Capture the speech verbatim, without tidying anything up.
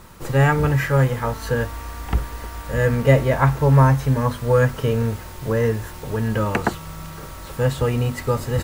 Today I'm going to show you how to um, get your Apple Mighty Mouse working with Windows. So first of all, you need to go to this